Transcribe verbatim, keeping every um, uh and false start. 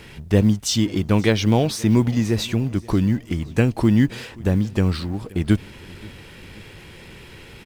D'amitié et d'engagement, ces mobilisations de connus et d'inconnus, d'amis d'un jour et de